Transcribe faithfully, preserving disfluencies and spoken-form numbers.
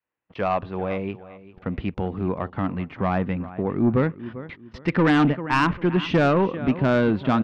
jobs away from people who are currently driving for Uber. Stick around after the show because John